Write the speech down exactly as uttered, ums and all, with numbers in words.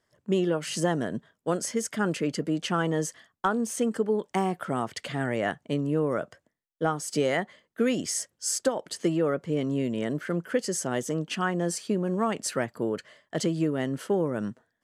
Miloš Zeman wants his country to be China's unsinkable aircraft carrier in Europe. Last year, Greece stopped the European Union from criticising China's human rights record at a U N forum.